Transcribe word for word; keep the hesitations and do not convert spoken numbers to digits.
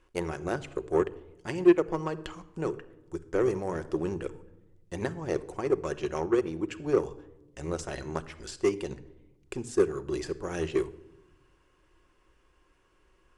In my last report, I ended up on my top note with Barrymore at the window, and now I have quite a budget already which will, unless I am much mistaken, considerably surprise you.